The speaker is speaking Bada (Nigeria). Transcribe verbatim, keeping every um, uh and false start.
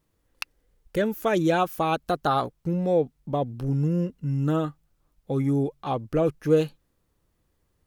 Kem faya fa tata kumo babunu na oyo ablau chwe